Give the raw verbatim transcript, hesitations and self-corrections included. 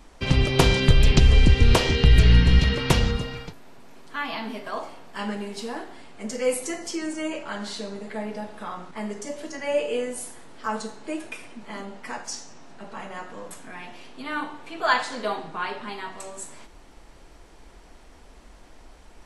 Hi, I'm Hital. I'm Anuja, and today's Tip Tuesday on show me the curry dot com. And the tip for today is how to pick and cut a pineapple. Right. You know, people actually don't buy pineapples.